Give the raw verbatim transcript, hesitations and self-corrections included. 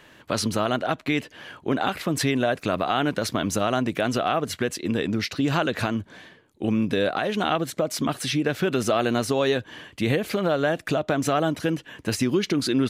was im Saarland abgeht. Und acht von zehn Leuten glauben auch nicht, dass man im Saarland die ganze Arbeitsplätze in der Industrie halten kann. Um den eigenen Arbeitsplatz macht sich jeder vierte Saarländer Sorge. Die Hälfte der Leute glaubt beim Saarland drin, dass die Rüstungsindustrie